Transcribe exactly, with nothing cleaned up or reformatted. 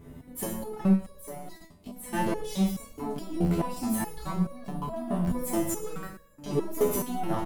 Zurückkommen Prozent. Die Zahl der Beschäftigten ging im gleichen Zeitraum um neun Prozent zurück. Die Umsätze gingen nach